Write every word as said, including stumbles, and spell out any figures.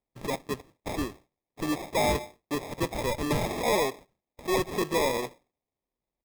chapter two. So we start with scripture, and we start for today